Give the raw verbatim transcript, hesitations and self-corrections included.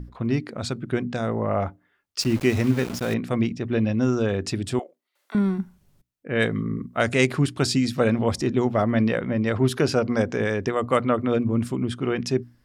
kronik, og så begyndte der jo at tikke henvendelser ind fra medier, blandt andet øh, T V to. Mm. Øhm, og jeg kan ikke huske præcis, hvordan vores dialog var, men jeg, men jeg husker sådan, at øh, det var godt nok noget af en mundfuld. Nu skulle du ind til